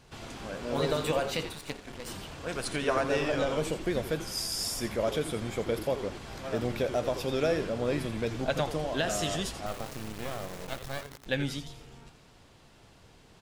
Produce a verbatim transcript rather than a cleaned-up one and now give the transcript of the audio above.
Ouais, on est dans du Ratchet, tout ce qui est plus classique. Oui, parce qu'il y a la, la, la vraie surprise en fait, c'est que Ratchet soit venu sur P S trois quoi. Voilà. Et donc à partir de là, à mon avis, ils ont dû mettre beaucoup Attends, de temps. Attends, là à, c'est juste à partir de l'univers. Euh... Après, la musique.